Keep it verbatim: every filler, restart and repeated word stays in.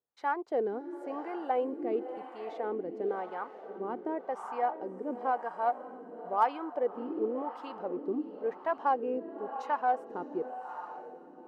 काञ्चन single line cat इत्येषां रचनायां वाताटस्य अग्रभागः वायुं प्रति उन्मुखी भवितुं पृष्ठभागे पुच्छः स्थाप्यते।